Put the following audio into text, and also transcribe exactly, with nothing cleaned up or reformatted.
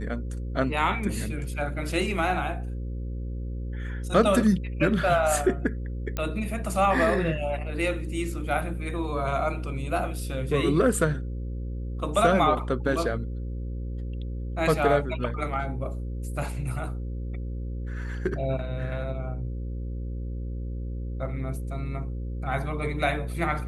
انت انت يا عم مش انت مش كانش هيجي معايا انا عارف. بس انت وديتني انتوني في يا حته، نهار أسود. انت وديتني في حته صعبه قوي. ريال بيتيس ومش عارف ايه وانتوني، لا مش مش هيجي. والله سهل. خد بالك سهل، مع طب ماشي يا والله. عم. ماشي يا حط لاعب عم، في يلا كده دماغك. معاك بقى، استنى. آه، استنى استنى، عايز برضه اجيب لعيبه في عارف